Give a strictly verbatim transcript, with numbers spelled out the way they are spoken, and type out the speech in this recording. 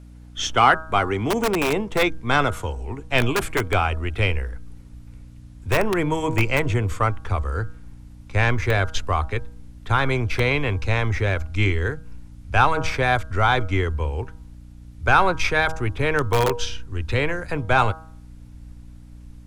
Start by removing the intake manifold and lifter guide retainer. Then remove the engine front cover, camshaft sprocket, timing chain and camshaft gear, balance shaft drive gear bolt, balance shaft retainer bolts, retainer and balance.